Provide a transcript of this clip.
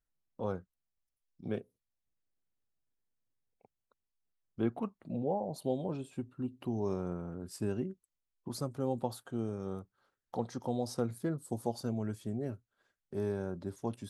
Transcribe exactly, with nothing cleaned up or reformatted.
Ouais. Mais, mais écoute, moi, en ce moment, je suis plutôt euh, série, tout simplement parce que euh, quand tu commences à le film, faut forcément le finir. Et euh, des fois, tu